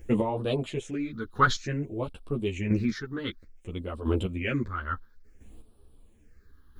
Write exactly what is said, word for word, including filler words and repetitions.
revolved anxiously the question what provision he should make for the government of the empire.